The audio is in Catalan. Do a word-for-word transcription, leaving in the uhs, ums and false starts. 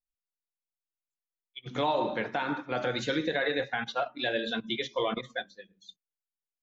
Inclou, per tant, la tradició literària de França i la de les antigues colònies franceses.